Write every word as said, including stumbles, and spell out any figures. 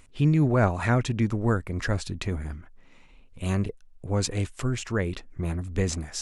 He knew well how to do the work entrusted to him, and was a first-rate man of business.